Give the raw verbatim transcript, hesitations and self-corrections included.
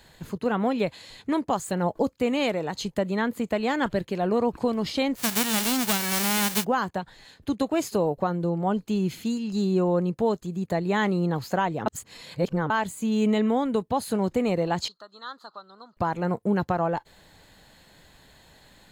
futura moglie non possano ottenere la cittadinanza italiana perché la loro conoscenza della lingua non è adeguata. Tutto questo quando molti figli o nipoti di italiani in Australia e sparsi nel mondo possono ottenere la cittadinanza quando non parlano una parola